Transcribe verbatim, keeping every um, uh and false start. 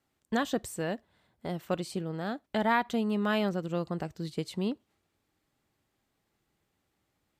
Nasze psy, Forys i Luna, raczej nie mają za dużo kontaktu z dziećmi.